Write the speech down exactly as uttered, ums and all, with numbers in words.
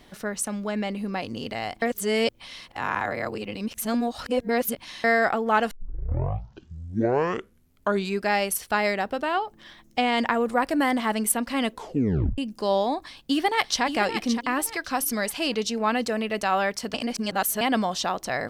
for some women who might need it. There are a lot of what are you guys fired up about? And I would recommend having some kind of cool goal. Even at checkout, even you can check- ask your customers, hey, did you want to donate a dollar to the animal shelter?